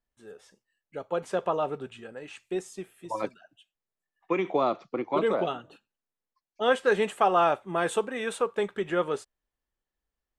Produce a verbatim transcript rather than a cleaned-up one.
dizer assim. Já pode ser a palavra do dia, né? Especificidade. Pode. Por enquanto, por enquanto. Por enquanto. É. Antes da gente falar mais sobre isso, eu tenho que pedir a você